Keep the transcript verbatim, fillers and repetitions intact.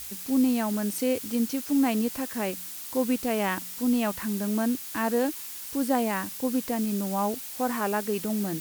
पुणेयाव मोनसे दिन्थिफुंनायनि थाखाय कविताया पुणेयाव थांदोंमोन आरो पुजाया कवितानि न'आव हरहालागै दंमोन।